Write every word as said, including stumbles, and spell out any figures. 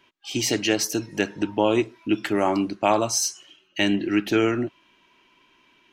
He suggested that the boy look around the palace and return.